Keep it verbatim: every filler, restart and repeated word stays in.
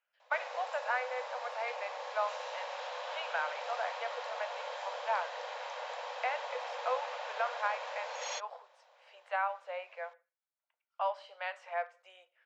Maar die komt uiteindelijk, dan wordt hij heel leuk geklant en prima, weet je wel. Je hebt het er met liefde van gedaan. En het is ook belangrijk en heel goed vitaal teken als je mensen hebt die